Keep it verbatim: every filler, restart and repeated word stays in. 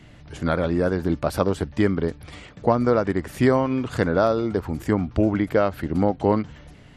Es una realidad desde el pasado septiembre, cuando la Dirección General de Función Pública firmó con